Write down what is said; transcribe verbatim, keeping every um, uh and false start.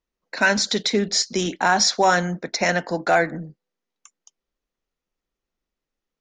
constitutes the Aswan Botanical Garden.